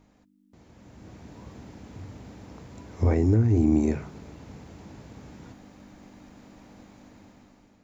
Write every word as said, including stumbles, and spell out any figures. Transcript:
война и мир.